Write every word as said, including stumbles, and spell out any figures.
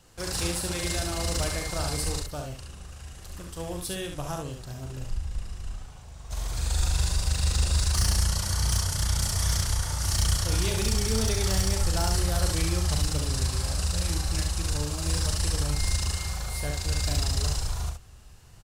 अगर खेत से लेके जाना हो तो भाई ट्रैक्टर आगे से उठता है, कंट्रोल से बाहर हो जाता है मतलब। तो ये अगली वीडियो में लेके जाएंगे। फिलहाल यार वीडियो खत्म कर देंगे यार, इंटरनेट की प्रॉब्लम है, पट्टी को सेट करते हैं मामला।